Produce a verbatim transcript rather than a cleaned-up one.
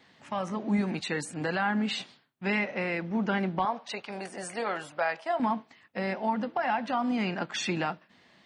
fazla uyum içerisindelermiş. Ve e, burada hani bant çekim biz izliyoruz belki ama e, orada bayağı canlı yayın akışıyla